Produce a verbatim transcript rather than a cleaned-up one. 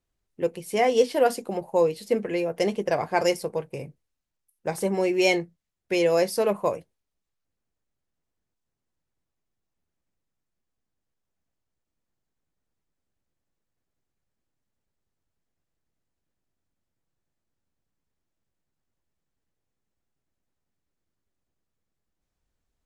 lo que sea, y ella lo hace como hobby. Yo siempre le digo, tenés que trabajar de eso porque lo haces muy bien, pero es solo hobby.